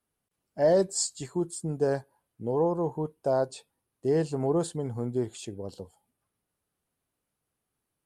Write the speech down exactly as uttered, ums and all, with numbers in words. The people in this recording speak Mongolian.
Айдас жихүүдсэндээ нуруу руу хүүт дааж дээл мөрөөс минь хөндийрөх шиг болов.